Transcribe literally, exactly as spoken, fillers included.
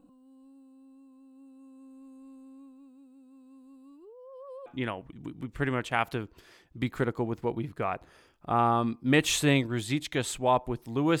You know, we, we pretty much have to be critical with what we've got. Um, Mitch saying Ruzicka swap with Lewis.